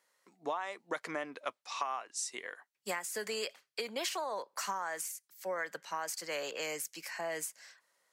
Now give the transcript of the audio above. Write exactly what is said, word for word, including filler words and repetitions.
Why recommend a pause here? Yeah, so the initial cause for the pause today is because